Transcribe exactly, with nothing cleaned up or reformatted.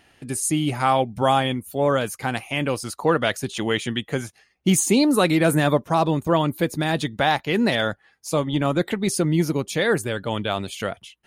to see how Brian Flores kind of handles his quarterback situation, because he seems like he doesn't have a problem throwing Fitzmagic back in there. So, you know, there could be some musical chairs there going down the stretch.